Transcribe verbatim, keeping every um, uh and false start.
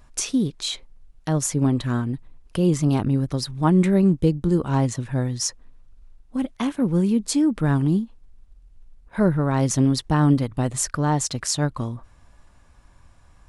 Teach, Elsie went on, gazing at me with those wondering big blue eyes of hers. Whatever will you do, Brownie? Her horizon was bounded by the scholastic circle.